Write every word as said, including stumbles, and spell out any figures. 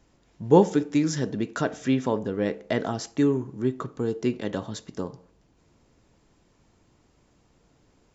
both victims had to be cut free from the wreck and are still recuperating at the hospital